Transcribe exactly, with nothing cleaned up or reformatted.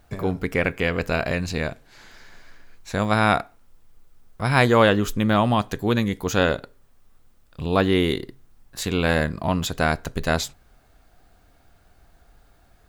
kumpi kerkee vetää ensin. Ja se on vähän, vähän joo, ja just nimenomaan, että kuitenkin kun se laji silleen on sitä, että pitäisi